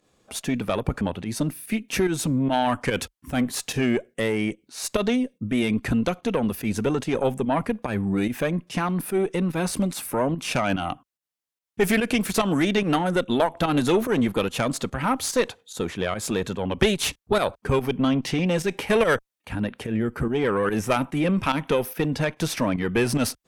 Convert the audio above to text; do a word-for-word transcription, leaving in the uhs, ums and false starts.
to develop a commodities and futures market, thanks to a study being conducted on the feasibility of the market by Ruifeng Tianfu Investments from China. If you're looking for some reading now that lockdown is over and you've got a chance to perhaps sit socially isolated on a beach, well, COVID nineteen is a killer. Can it kill your career, or is that the impact of fintech destroying your business?